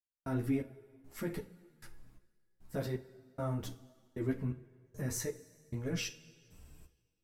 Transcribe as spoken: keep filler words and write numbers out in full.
alvia fricative, that is found written essay English.